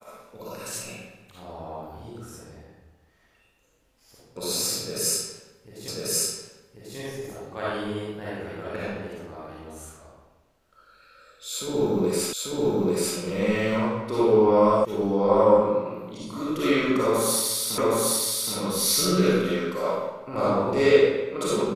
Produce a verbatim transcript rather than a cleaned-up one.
ことですね。ああ、いいですね。おすすめです。え、しゅです。え、しゅんせいさん、他に何か言われたいとかありますか？そうです。そうですね。あとは、あとは、行くというか、その住んでるというか、なので、ちょっと